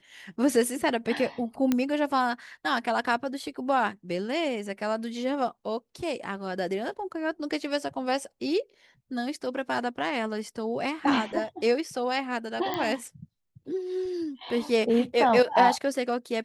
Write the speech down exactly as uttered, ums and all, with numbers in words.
Vou ser sincera, porque o- comigo eu já falo, não, aquela capa do Chico Buarque, beleza, aquela do Djavan, ok. Agora, da Adriana Calcanhoto, nunca tive essa conversa e não estou preparada para ela, estou errada. Eu estou errada da conversa. Porque eu, Então, eu, eu acho a- que eu sei qual que é,